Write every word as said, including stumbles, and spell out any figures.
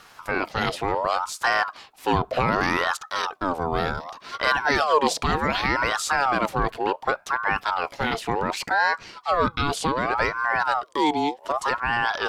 For classroom instead, feel powerless and overwhelmed, and really discover how that same metaphorical input to work in your classroom or school, you will also renovate more than eighty contemporary